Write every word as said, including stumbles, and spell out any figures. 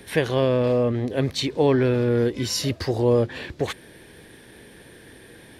Faire euh, un petit haul euh, ici pour, euh, pour